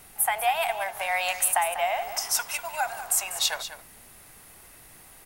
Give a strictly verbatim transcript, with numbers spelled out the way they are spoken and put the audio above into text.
Sunday, and we're very excited. So people who haven't seen the show,